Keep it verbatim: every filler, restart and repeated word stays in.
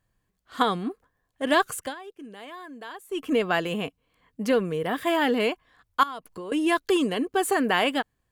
ہم رقص کا ایک نیا انداز سیکھنے والے ہیں جو میرا خیال ہے آپ کو یقیناً پسند آئے گا۔